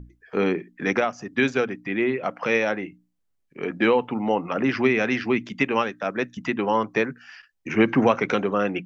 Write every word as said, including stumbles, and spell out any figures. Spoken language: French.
Euh, les gars, c'est deux heures de télé. Après, allez, euh, dehors tout le monde. Allez jouer, allez jouer. Quittez devant les tablettes, quittez devant un tel. Je ne vais plus voir quelqu'un devant un écran.